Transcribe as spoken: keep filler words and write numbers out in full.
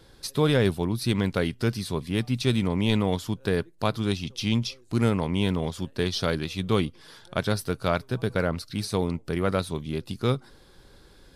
Istoria evoluției mentalității sovietice din o mie nouă sute patruzeci și cinci până în o mie nouă sute șaizeci și doi. Această carte, pe care am scris-o în perioada sovietică,